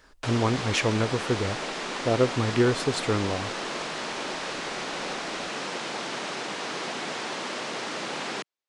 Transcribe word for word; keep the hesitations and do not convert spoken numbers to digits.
and one I shall never forget, that of my dear sister-in-law.